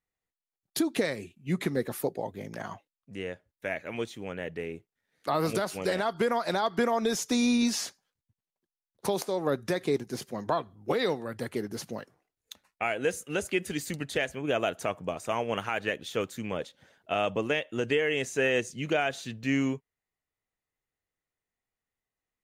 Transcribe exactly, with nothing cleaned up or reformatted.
two K, you can make a football game now. Yeah, fact. I'm with you on that, Dave. I was that's and that. I've been on and I've been on this Steez close to over a decade at this point, probably way over a decade at this point. All right, let's let's get to the super chats, man. We got a lot to talk about, so I don't want to hijack the show too much. Uh, but Ladarian says you guys should do